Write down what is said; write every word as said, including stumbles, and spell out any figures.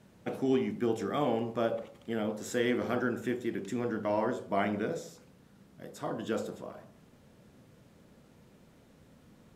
Cool, you build your own, but you know, to save one hundred fifty to two hundred dollars buying this, it's hard to justify.